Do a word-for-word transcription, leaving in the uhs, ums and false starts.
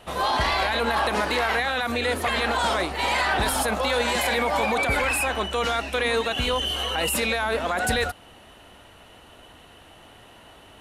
para darle una alternativa real a las miles de familias en nuestro país. En ese sentido, hoy día salimos con mucha fuerza, con todos los actores educativos, a decirle a Bachelet